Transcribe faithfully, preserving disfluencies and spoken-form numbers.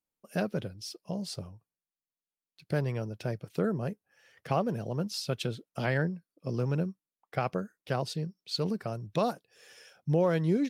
evidence also. Depending on the type of thermite, common elements such as iron, aluminum, copper, calcium, silicon, but more unusual